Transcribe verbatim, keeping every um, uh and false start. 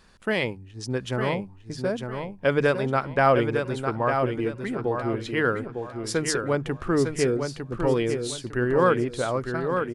Strange, isn't it, General? He said, General? Evidently not doubting that this remark would be agreeable to his hearer, since it went to prove his, Napoleon's, superiority to Alexander.